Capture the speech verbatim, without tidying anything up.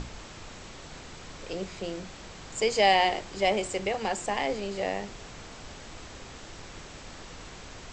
Enfim. Você já, já recebeu massagem? Já?